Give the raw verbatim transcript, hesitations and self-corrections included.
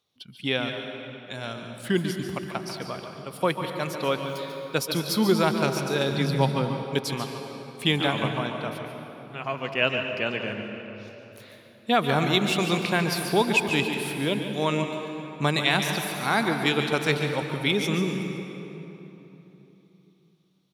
wir äh, führen diesen Podcast hier weiter. Und da freue ich mich ganz doll, dass du zugesagt hast, äh, diese Woche mitzumachen. Vielen Dank nochmal dafür. Ja, aber gerne, gerne, gerne. Ja, wir haben eben schon so ein kleines Vorgespräch geführt und meine erste Frage wäre tatsächlich auch gewesen,